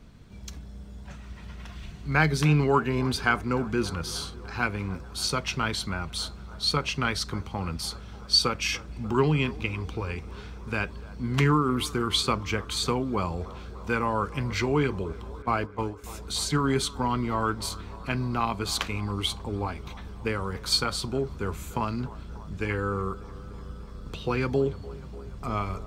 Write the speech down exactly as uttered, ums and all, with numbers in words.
Magazine Wargames have no business having such nice maps, such nice components, such brilliant gameplay that mirrors their subject so well, that are enjoyable by both serious grognards and novice gamers alike. They are accessible, they're fun, they're playable. Uh,